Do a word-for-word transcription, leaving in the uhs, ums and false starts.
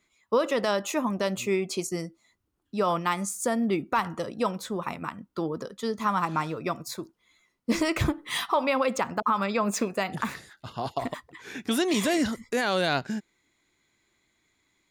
我就觉得去红灯区其实有男生旅伴的用处还蛮多的，就是他们还蛮有用处，就是后面会讲到他们用处在哪。好，可是你这这样这样，